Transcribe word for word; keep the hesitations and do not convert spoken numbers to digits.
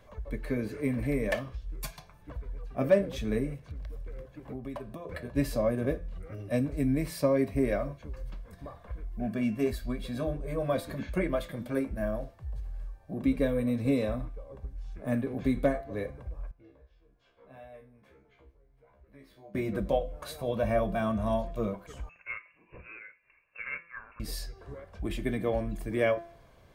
because in here eventually will be the book, this side of it, mm. and in this side here will be this, which is all, almost com pretty much complete now, will be going in here, and it will be backlit. And this will be the box for the Hellbound Heart book, which are going to go on to the out